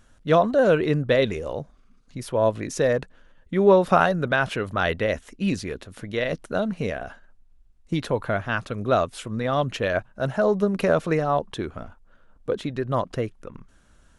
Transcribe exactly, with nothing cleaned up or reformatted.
"Yonder in Balliol," he suavely said, "you will find the matter of my death easier to forget than here." He took her hat and gloves from the armchair and held them carefully out to her, but she did not take them.